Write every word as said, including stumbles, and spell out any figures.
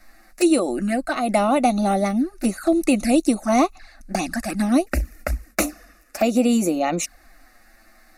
Ví dụ nếu có ai đó đang lo lắng vì không tìm thấy chìa khóa, bạn có thể nói: Take it easy, I'm